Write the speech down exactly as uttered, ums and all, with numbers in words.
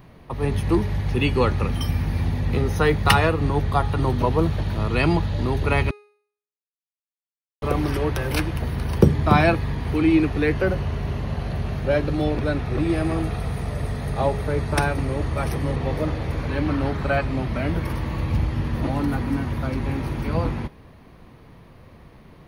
H two three quarter. Inside tire no cut, no bubble. Rim no crack, rim no damage. Tire fully inflated. Bed more than three millimeters. Outside tire no cut, no bubble. Rim no crack, no bend. All nut tight and secure.